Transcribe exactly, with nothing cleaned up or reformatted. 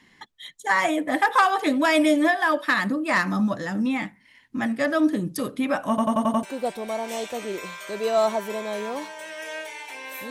ใช่แต่ถ้าพอมาถึงวัยหนึ่งถ้าเราผ่านทุกอย่างมาหมดแล้วเนี่ยมันก็ต้องถึงจุดที่แบบโอ้服が止まらない限り首は外れないよ